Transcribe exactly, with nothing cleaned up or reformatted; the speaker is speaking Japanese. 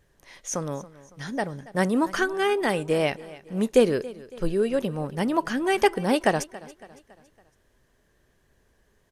そのなんだろうな、何も考えないで見てるというよりも、何も考えたくないから